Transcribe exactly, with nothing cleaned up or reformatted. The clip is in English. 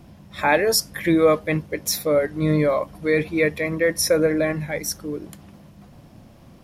Harris grew up in Pittsford, New York, where he attended Sutherland High School.